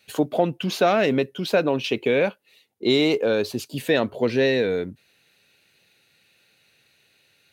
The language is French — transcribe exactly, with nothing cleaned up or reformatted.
Il faut prendre tout ça et mettre tout ça dans le shaker. Et euh, c'est ce qui fait un projet... Euh,